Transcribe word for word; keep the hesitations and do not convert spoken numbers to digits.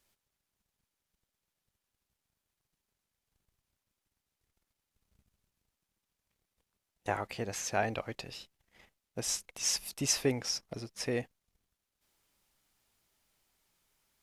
Ja, okay, das ist ja eindeutig. Das ist die, S- die Sphinx, also C.